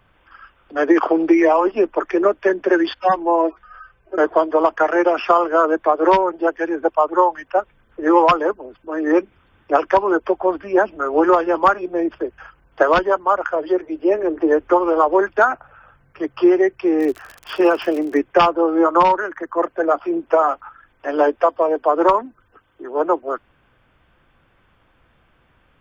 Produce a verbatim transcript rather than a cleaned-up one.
Me dijo un día, oye, ¿por qué no te entrevistamos eh, cuando la carrera salga de Padrón, ya que eres de Padrón y tal? Y digo, vale, pues muy bien. Y al cabo de pocos días me vuelvo a llamar y me dice, te va a llamar Javier Guillén, el director de la Vuelta, que quiere que seas el invitado de honor, el que corte la cinta en la etapa de Padrón. Y bueno, pues